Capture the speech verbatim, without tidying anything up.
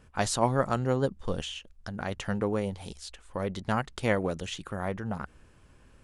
I saw her under lip push, and I turned away in haste, for I did not care whether she cried or not.